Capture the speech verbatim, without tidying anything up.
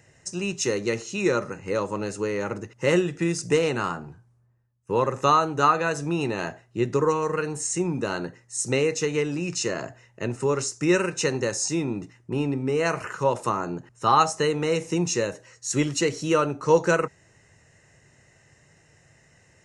Licha je hier helvones werd helpus benan. Forthan dagas mina je droren sindan smeche je licha en for spirchende synd min merkhofan thaste me thincheth swilche hion koker